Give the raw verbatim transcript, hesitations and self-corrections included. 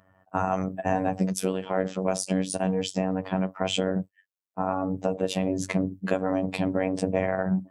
Um, and I think it's really hard for Westerners to understand the kind of pressure um, that the Chinese can, government can bring to bear